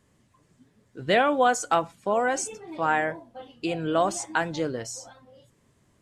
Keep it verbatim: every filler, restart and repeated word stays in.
There was a forest fire in Los Angeles.